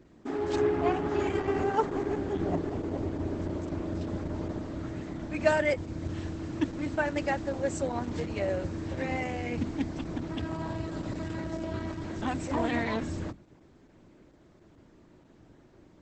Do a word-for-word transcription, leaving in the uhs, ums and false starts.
Thank you. We got it. We finally got the whistle on video. Hooray. That's hilarious.